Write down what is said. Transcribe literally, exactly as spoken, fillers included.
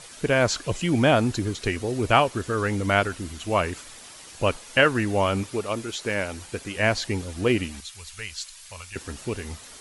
could ask a few men to his table without referring the matter to his wife, but everyone would understand that the asking of ladies was based on a different footing.